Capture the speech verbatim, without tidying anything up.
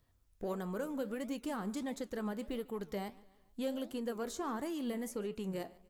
போன முறை உங்க விடுதிக்கு அஞ்சு நட்சத்திர மதிப்பீடு கொடுத்தேன். எங்களுக்கு இந்த வருஷம் அறை இல்லைன்னு சொல்லிட்டீங்க.